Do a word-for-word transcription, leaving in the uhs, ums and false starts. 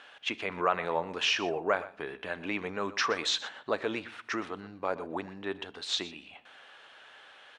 She came running along the shore, rapid and leaving no trace, like a leaf driven by the wind into the sea.